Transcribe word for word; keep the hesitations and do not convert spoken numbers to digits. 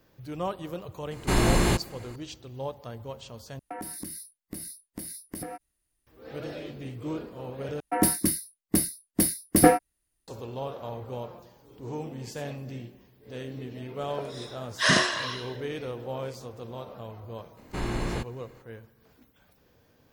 Do not even according to all things for the which the Lord thy God shall send, whether it be good or whether of the Lord our God, to whom we send thee, that it may be well with us, and we obey the voice of the Lord our God. Let's have a word of prayer.